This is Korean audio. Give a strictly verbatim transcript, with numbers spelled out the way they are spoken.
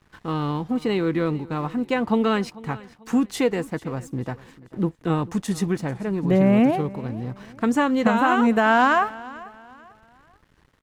어, 홍신의 요리연구가와 함께한 건강한 식탁, 부추에 대해서 살펴봤습니다. 녹, 어, 부추즙을 잘 활용해 보시는 네. 것도 좋을 것 같네요. 감사합니다. 감사합니다.